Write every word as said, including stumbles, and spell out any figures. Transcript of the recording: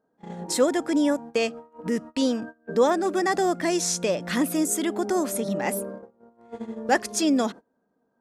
消毒によって物品、ドアノブなどを介して感染することを防ぎます。ワクチンの